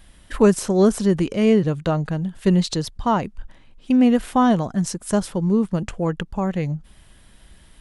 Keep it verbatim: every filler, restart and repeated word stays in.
who had solicited the aid of Duncan, finished his pipe, he made a final and successful movement toward departing.